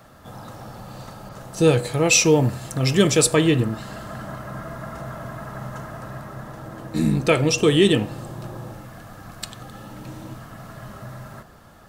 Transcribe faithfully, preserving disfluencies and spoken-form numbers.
Так, хорошо. Ждем, сейчас поедем. Так, ну что, едем?